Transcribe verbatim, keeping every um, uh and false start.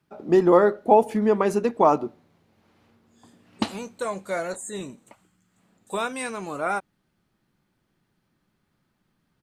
melhor qual filme é mais adequado. Então, cara, assim, com a minha namorada.